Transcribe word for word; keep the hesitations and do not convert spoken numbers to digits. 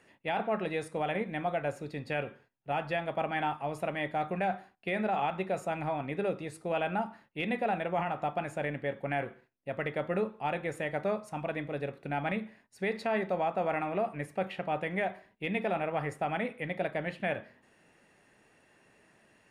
ఏర్పాట్లు చేసుకోవాలని నిమ్మగడ్డ సూచించారు. రాజ్యాంగపరమైన అవసరమే కాకుండా కేంద్ర ఆర్థిక సంఘం నిధులు తీసుకోవాలన్నా ఎన్నికల నిర్వహణ తప్పనిసరిని పేర్కొన్నారు. ఎప్పటికప్పుడు ఆరోగ్య శాఖతో సంప్రదింపులు జరుపుతున్నామని, స్వేచ్ఛాయుత వాతావరణంలో నిష్పక్షపాతంగా ఎన్నికలు నిర్వహిస్తామని ఎన్నికల కమిషనర్